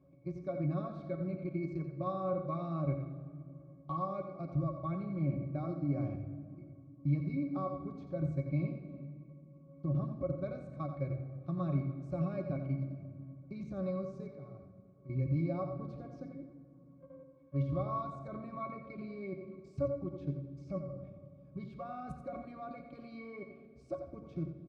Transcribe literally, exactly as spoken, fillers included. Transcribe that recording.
इसका विनाश करने के लिए इसे बार बार आग अथवा पानी में डाल दिया है। यदि आप कुछ कर सकें तो हम पर तरस खाकर हमारी सहायता कीजिए। ईसा ने उससे कहा, यदि आप कुछ कर सकें, विश्वास करने वाले के लिए सब कुछ संभव है। विश्वास करने वाले के लिए सब कुछ